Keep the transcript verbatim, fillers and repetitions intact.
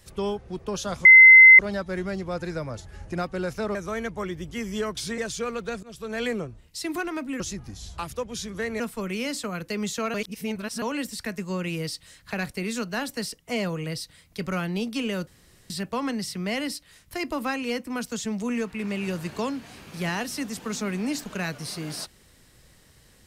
Αυτό που τόσα χρόνια περιμένει η πατρίδα μας. Την απελευθέρωση. Εδώ είναι πολιτική δίωξη σε όλο το έθνος των Ελλήνων. Σύμφωνα με πληροφορίες της. Αυτό που συμβαίνει. Πληροφορίες, ο Αρτέμις Σόρα έχει θύντρα σε όλες τις κατηγορίες, χαρακτηρίζοντάς τις έολες και προανήγγειλε ότι τις επόμενες ημέρες θα υποβάλει έτοιμα στο Συμβούλιο Πλημελιωδικών για άρση της προσωρινής του κράτησης.